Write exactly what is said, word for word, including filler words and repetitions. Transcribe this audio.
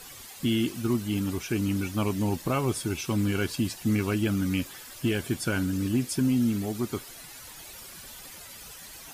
и другие нарушения международного права, совершенные российскими военными и официальными лицами, не могут